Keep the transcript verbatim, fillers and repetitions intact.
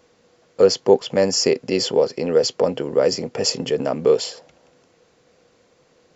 A spokesman said this was in response to rising passenger numbers